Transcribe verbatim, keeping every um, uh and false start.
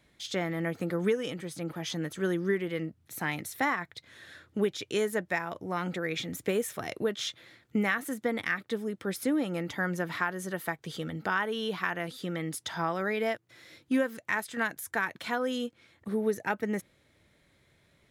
and I think a really interesting question that's really rooted in science fact, which is about long-duration spaceflight, which NASA's been actively pursuing in terms of how does it affect the human body, how do humans tolerate it. You have astronaut Scott Kelly, who was up in the